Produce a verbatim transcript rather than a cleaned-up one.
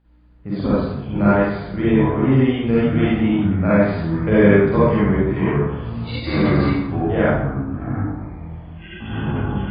It was nice, really, really, really nice uh, talking with you. Yeah.